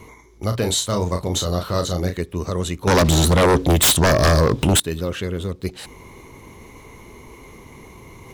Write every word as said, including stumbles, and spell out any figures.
na ten stav, v akom sa nachádzame, keď tu hrozí kolaps zdravotníctva a plus tie ďalšie rezorty.